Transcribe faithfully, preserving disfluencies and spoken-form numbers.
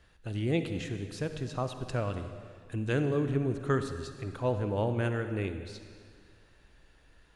that a Yankee should accept his hospitality and then load him with curses and call him all manner of names.